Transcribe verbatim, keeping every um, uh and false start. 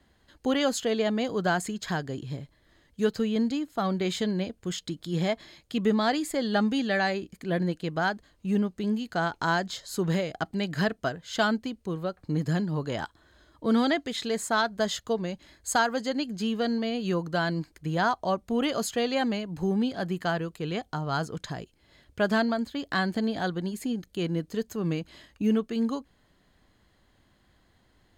पूरे ऑस्ट्रेलिया में उदासी छा गई है। यूथुयिंडी फाउंडेशन ने पुष्टि की है कि बीमारी से लंबी लड़ाई लड़ने के बाद यूनुपिंगी का आज सुबह अपने घर पर शांतिपूर्वक निधन हो गया। उन्होंने पिछले सात दशकों में सार्वजनिक जीवन में योगदान दिया और पूरे ऑस्ट्रेलिया में भूमि अधिकारों के लिए आवाज उठाई। प्रधानमंत्री एंथनी अल्बनीसी के नेतृत्व में यूनुपिंगू